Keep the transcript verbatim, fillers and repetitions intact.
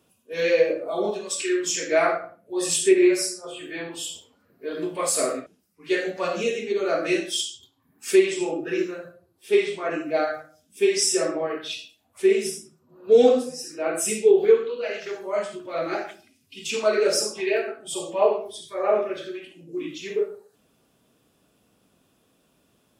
é, aonde nós queremos chegar com as experiências que nós tivemos é, no passado. Porque a Companhia de Melhoramentos fez Londrina, fez Maringá, fez Cianorte, fez um monte de cidades, desenvolveu toda a região norte do Paraná, que tinha uma ligação direta com São Paulo, como se falava praticamente com Curitiba.